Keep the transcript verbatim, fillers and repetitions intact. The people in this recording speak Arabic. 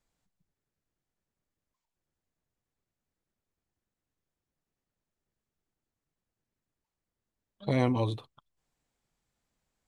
فاهم قصدك.